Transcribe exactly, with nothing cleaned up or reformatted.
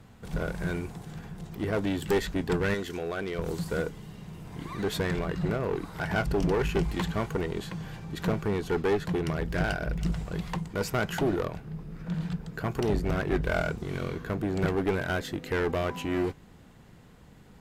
uh, and you have these basically deranged millennials that they're saying like, no, I have to worship these companies. These companies are basically my dad. Like, that's not true though. Company's not your dad. You know, the company's never gonna actually care about you.